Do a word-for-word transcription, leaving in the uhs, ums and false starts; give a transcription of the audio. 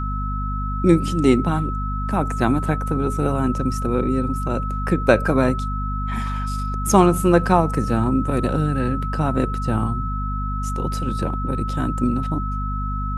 Mümkün değil. Ben kalkacağım yatakta biraz oyalanacağım işte böyle yarım saat, kırk dakika belki. Sonrasında kalkacağım böyle ağır ağır bir kahve yapacağım. İşte oturacağım böyle kendimle falan.